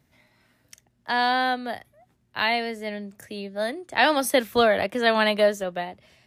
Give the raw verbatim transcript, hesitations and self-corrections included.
Um, I was in Cleveland. I almost said Florida because I want to go so bad.